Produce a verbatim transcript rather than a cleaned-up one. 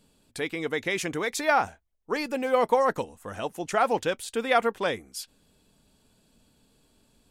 Taking a vacation to Ixia? Read the New York Oracle for helpful travel tips to the Outer Plains.